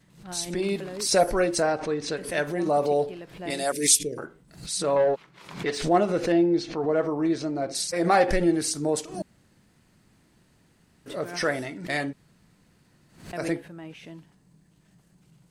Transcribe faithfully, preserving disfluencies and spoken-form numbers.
Speed separates athletes at every level in every sport. So it's one of the things, for whatever reason, that's, in my opinion, is the most of training. And I think information.